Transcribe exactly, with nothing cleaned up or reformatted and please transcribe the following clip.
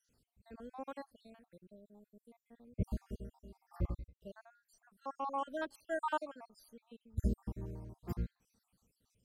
All the trouble I see.